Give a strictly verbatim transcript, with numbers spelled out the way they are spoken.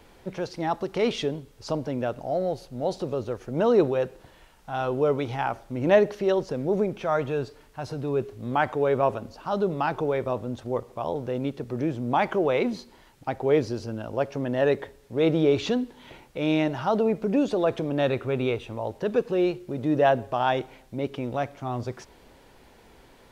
Interesting application, something that almost most of us are familiar with, uh, where we have magnetic fields and moving charges, has to do with microwave ovens. How do microwave ovens work? Well, they need to produce microwaves. Microwaves is an electromagnetic radiation. And how do we produce electromagnetic radiation? Well, typically we do that by making electrons